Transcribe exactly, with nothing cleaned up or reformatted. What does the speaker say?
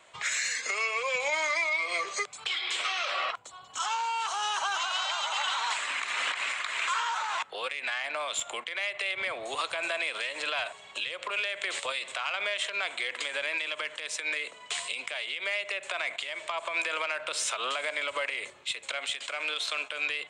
ఓరి నాయనో, స్కూటీనైతే ఏమి ఊహకందని రేంజ్లా లేపుడు లేపి పోయి తాళమేసున్న గేట్ మీదనే నిలబెట్టేసింది. ఇంకా ఈమె అయితే తనకేం పాపం తెలవనట్టు సల్లగా నిలబడి చిత్రం చిత్రం చూస్తుంటుంది.